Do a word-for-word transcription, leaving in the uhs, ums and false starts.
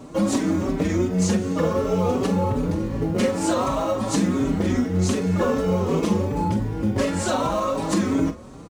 Too beautiful. It's all too beautiful. It's all too